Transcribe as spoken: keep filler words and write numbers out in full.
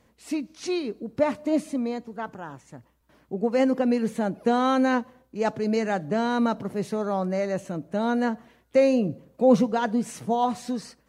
sentir o pertencimento da praça. O governo Camilo Santana e a primeira-dama, a professora Onélia Santana, têm conjugado esforços